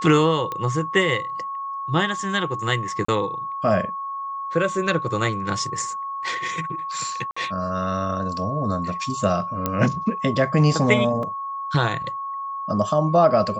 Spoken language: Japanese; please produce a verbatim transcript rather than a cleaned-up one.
プルを乗せて、マイナスになることないんですけど、はい。プラスになることないんでなしです。あー、どうなんだ、ピザ。うん。え、逆にそ勝手に、の、はい。あの、ハンバーガーとか